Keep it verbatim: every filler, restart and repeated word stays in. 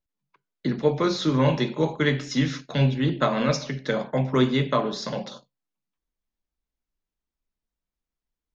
Il propose souvent des cours collectifs conduits par un instructeur employé par le centre.